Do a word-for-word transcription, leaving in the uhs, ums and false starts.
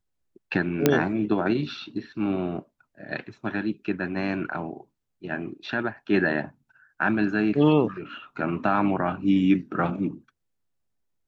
كان مم. عنده عيش اسمه آه، اسم غريب كده، نان أو يعني شبه كده يعني، عامل زي مم. الفطير، كان طعمه رهيب رهيب.